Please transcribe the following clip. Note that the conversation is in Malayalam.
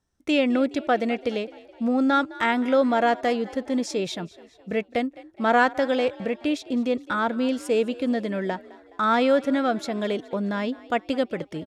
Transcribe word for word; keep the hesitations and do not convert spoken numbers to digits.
ആയിരത്തിഎണ്ണൂറ്റിപതിനെട്ടിലെ മൂന്നാം Anglo Maratha യുദ്ധത്തിനുശേഷം Britain മറാത്തകളെ British Indian ആർമിയിൽ സേവിക്കുന്നതിനുള്ള ആയോധനവംശങ്ങളിൽ ഒന്നായി പട്ടികപ്പെടുത്തി.